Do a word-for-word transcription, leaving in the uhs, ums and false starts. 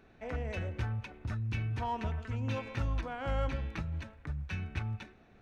On the king of the world,